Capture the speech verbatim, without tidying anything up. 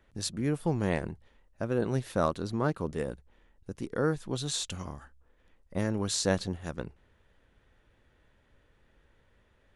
This beautiful man evidently felt, as Michael did, that the earth was a star and was set in heaven.